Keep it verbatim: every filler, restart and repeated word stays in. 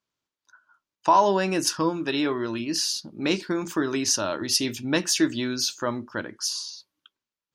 Following its home video release, "Make Room for Lisa" received mixed reviews from critics.